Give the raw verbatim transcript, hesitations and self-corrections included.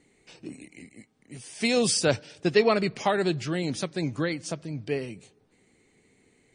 It feels uh, that they want to be part of a dream, something great, something big.